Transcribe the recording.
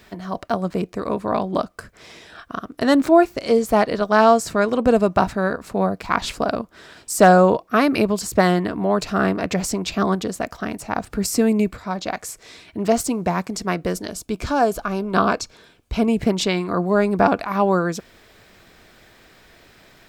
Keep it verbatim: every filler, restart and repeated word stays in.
and help elevate their overall look. Um, and then fourth is that it allows for a little bit of a buffer for cash flow. So I'm able to spend more time addressing challenges that clients have, pursuing new projects, investing back into my business because I am not penny pinching or worrying about hours.